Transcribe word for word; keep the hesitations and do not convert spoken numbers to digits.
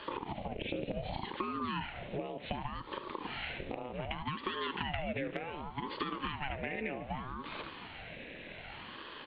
Well, Santa, uh, another thing you can do with your valve, instead of having a manual valve,